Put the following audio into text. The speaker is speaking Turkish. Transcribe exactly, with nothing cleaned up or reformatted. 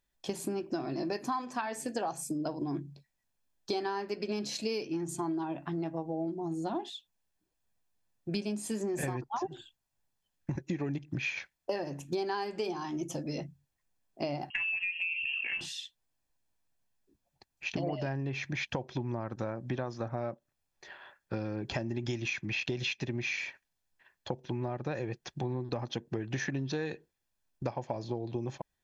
Kesinlikle öyle ve tam tersidir aslında bunun. Genelde bilinçli insanlar anne baba olmazlar. Bilinçsiz Evet, insanlar, ironikmiş. evet, genelde yani tabii. Ee, İşte e, modernleşmiş toplumlarda biraz daha e, kendini gelişmiş, geliştirmiş toplumlarda evet bunu daha çok böyle düşününce daha fazla olduğunu